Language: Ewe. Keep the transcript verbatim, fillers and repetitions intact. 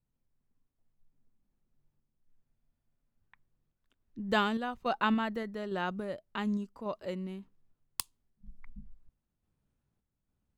Dan la ƒe amadede le abe anyikɔ ene.